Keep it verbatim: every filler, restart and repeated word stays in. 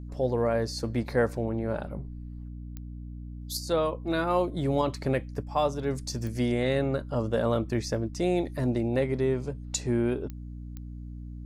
polarized, so be careful when you add them. So now you want to connect the positive to the V N of the L M three seventeen and the negative to